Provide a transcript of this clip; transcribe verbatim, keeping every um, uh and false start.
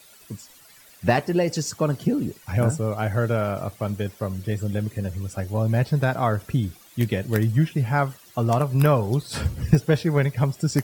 It's, that delay is just going to kill you. I huh? also, I heard a, a fun bit from Jason Lemkin, and he was like, well, imagine that R F P you get where you usually have a lot of no's, especially when it comes to